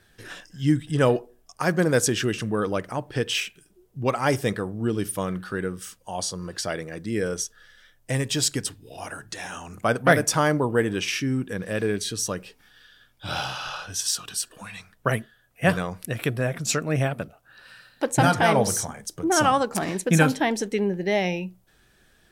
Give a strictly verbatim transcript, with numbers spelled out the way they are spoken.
You, you know, I've been in that situation where like I'll pitch what I think are really fun, creative, awesome, exciting ideas, and it just gets watered down. By the, by right. the time we're ready to shoot and edit, it's just like, oh, this is so disappointing. Right. Yeah. You know? That can, that can certainly happen. But sometimes, not, not all the clients, but not some. all the clients, but you sometimes know, at the end of the day,